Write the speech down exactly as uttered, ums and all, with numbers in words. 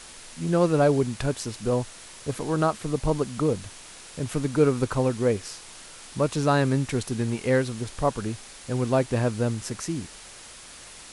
You know that I wouldn't touch this bill if it were not for the public good, and for the good of the colored race, much as I am interested in the heirs of this property and would like to have them succeed.